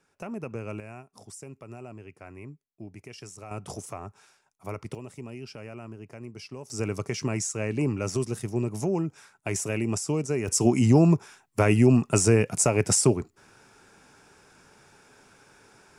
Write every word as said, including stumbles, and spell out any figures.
אתה מדבר עליה, חוסיין פנה לאמריקנים, הוא ביקש עזרה דחופה, אבל הפתרון הכי מהיר שהיה לאמריקנים בשלוף זה לבקש מהישראלים לזוז לכיוון הגבול, הישראלים עשו את זה, יצרו איום, והאיום הזה עצר את הסורים.